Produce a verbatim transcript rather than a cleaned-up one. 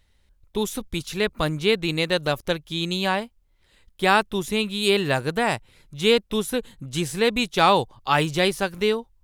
तुस पिछले पं'जें दिनें दे दफतर की नेईं आए? क्या तुसें गी एह् लगदा ऐ जे तुस जिसलै बी चाहो आई-जाई सकदे ओ?